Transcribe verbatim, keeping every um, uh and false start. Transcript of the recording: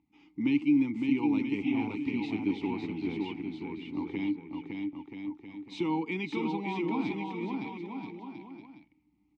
making them feel like they had a piece of this organization. Okay, okay, okay, okay. So, and it goes a long way.